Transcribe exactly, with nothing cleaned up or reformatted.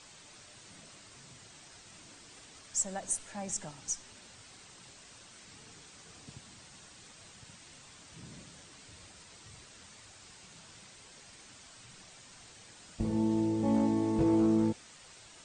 So let's praise God.